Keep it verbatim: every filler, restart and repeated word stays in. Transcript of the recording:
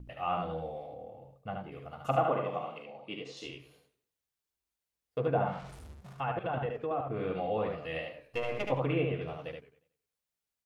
あのなんていうかな、肩こりとかにもいいですし、普段、はい、普段デスクワークも多いので、で結構クリエイティブなので、